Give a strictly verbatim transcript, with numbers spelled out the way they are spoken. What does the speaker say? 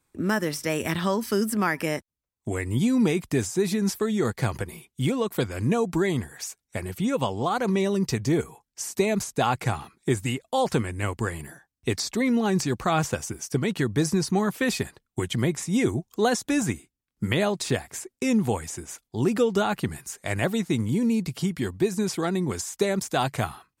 Mother's Day at Whole Foods Market. When you make decisions for your company, you look for the no-brainers. And if you have a lot of mailing to do, Stamps dot com is the ultimate no-brainer. It streamlines your processes to make your business more efficient, which makes you less busy. Mail checks, invoices, legal documents, and everything you need to keep your business running with Stamps dot com.